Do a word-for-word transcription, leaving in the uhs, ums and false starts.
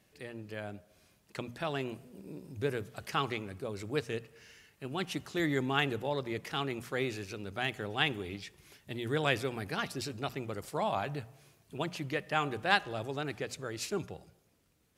and uh, compelling bit of accounting that goes with it. And once you clear your mind of all of the accounting phrases in the banker language, and you realize, oh my gosh, this is nothing but a fraud, once you get down to that level, then it gets very simple.